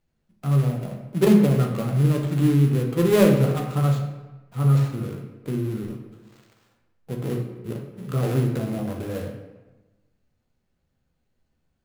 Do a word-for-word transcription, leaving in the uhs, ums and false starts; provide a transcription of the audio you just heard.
あの弁法なんか二の次でとりあえず話す話すっていうことが多いと思うので、